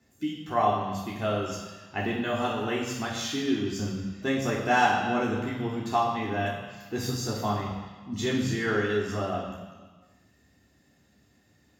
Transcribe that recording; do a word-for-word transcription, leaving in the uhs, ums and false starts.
feet problems because I didn't know how to lace my shoes and things like that. One of the people who taught me that, this was so funny, Jim Zier is uh,